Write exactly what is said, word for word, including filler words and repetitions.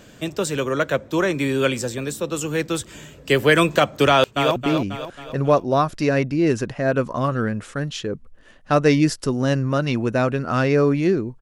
Se logró la captura e individualización de estos dos sujetos que fueron capturados. And what lofty ideas it had of honor and friendship, how they used to lend money without an I O U.